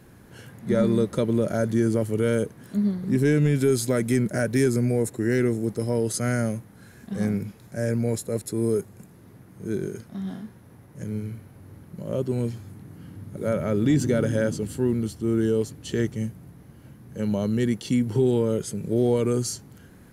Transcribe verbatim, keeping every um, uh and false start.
Got mm-hmm. a little couple of ideas off of that. Mm-hmm. You feel me? Just like getting ideas and more creative with the whole sound uh-huh. and adding more stuff to it. Yeah. Uh-huh. And my other ones, I got I at least got to have some fruit in the studio, some chicken, and my MIDI keyboard, some waters.